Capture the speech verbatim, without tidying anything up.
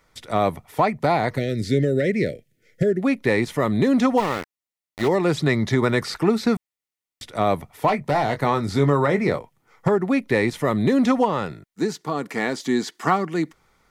of Fight Back on Zoomer Radio. Heard weekdays from noon to one. You're listening to an exclusive of Fight Back on Zoomer Radio. Heard weekdays from noon to one. This podcast is proudly